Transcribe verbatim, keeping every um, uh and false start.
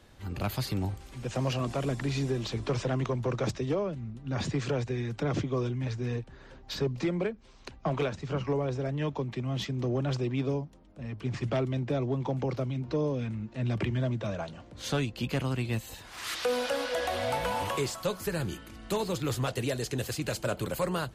Rafa Simó. Empezamos a notar la crisis del sector cerámico en Port Castelló en las cifras de tráfico del mes de septiembre, aunque las cifras globales del año continúan siendo buenas debido eh, principalmente al buen comportamiento en, en la primera mitad del año. Soy Quique Rodríguez. Stock Ceramic. Todos los materiales que necesitas para tu reforma